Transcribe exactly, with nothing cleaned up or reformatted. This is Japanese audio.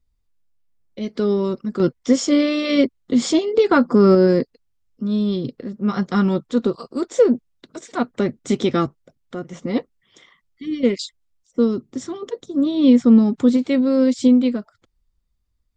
えっと、なんか私、心理学に、まあ、あの、ちょっと、うつ、うつだった時期があったんですね。で、そう、で、その時に、その、ポジティブ心理学